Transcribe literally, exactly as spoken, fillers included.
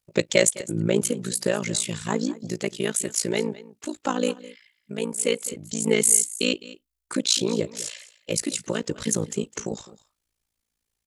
Podcast Mindset Booster. Je suis ravie de t'accueillir cette semaine pour parler mindset, business et coaching. Est-ce que tu pourrais te présenter pour